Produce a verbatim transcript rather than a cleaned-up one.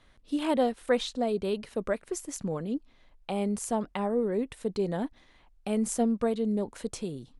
He had a fresh-laid egg for breakfast this morning, and some arrowroot for dinner, and some bread and milk for tea.